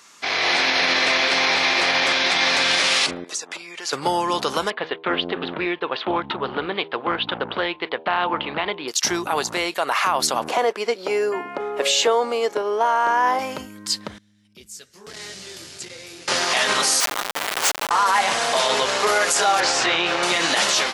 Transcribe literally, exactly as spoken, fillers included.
This appeared as a moral dilemma, cause at first it was weird, though I swore to eliminate the worst of the plague that devoured humanity. It's true, I was vague on the how, so how can it be that you have shown me the light? It's a brand new day, and the sun is high, all the birds are singing that you're